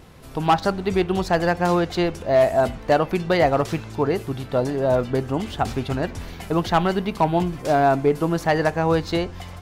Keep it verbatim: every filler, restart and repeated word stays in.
তো মাস্টার দুটি বেডরুমের সাইজ রাখা হয়েছে তেরো ফিট বাই এগারো ফিট করে দুটি টয়লেট বেডরুম পিছনের, এবং সামনে দুটি কমন বেডরুমের সাইজ রাখা হয়েছে